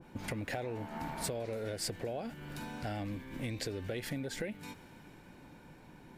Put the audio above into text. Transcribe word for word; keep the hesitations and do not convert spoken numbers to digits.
From cattle side uh, supplier um, into the beef industry.